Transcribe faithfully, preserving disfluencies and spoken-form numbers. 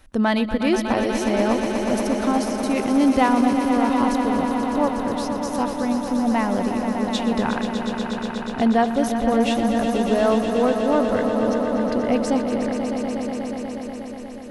The money produced by the sale was to constitute an endowment for a hospital for poor persons suffering from the malady of which he died, and of this portion of the will Lord Warburton was appointed executor.